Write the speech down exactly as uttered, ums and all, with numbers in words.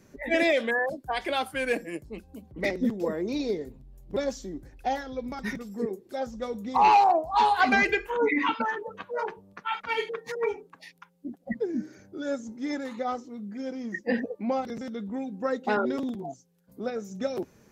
Fit in, man. How can I fit in? Man, you were in. Bless you. Add Lamont to the group. Let's go get it. Oh, oh, I made the group. I made the group. I made the group. Let's get it, gospel goodies. Mark is in the group breaking news. Let's go.